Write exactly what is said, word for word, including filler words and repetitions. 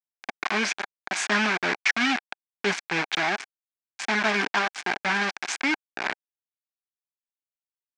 There's a similar trend, whispered Jess. Somebody else that wanted to sleep there.